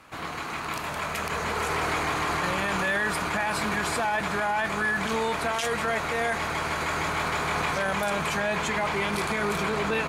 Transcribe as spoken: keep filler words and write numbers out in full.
And there's the passenger side drive rear dual tires right there. Fair amount of tread. Check out the undercarriage a little bit.